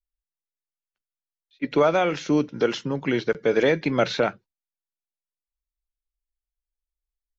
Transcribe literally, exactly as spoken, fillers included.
Situada al sud dels nuclis de Pedret i Marçà.